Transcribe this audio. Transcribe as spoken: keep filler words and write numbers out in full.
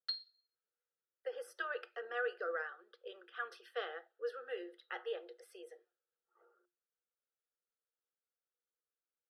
The historic A Merry-Go-Round in County Fair was removed at the end of the season.